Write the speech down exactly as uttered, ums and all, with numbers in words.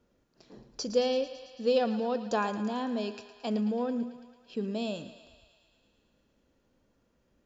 Today, they are more dynamic and more humane.